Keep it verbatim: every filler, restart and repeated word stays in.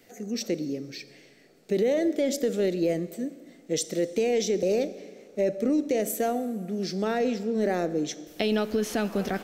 que gostaríamos. Perante esta variante, a estratégia é a proteção dos mais vulneráveis. A inoculação contra a